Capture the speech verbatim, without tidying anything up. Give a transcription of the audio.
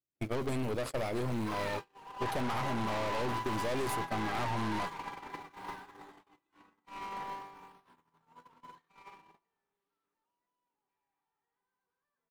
جوبن ودخل عليهم وكان معاهم راؤول جونزاليز وكان معاهم